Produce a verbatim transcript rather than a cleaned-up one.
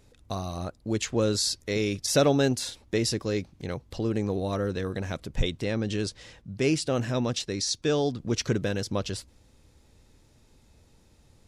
uh, which was a settlement, basically, you know, polluting the water. They were going to have to pay damages based on how much they spilled, which could have been as much as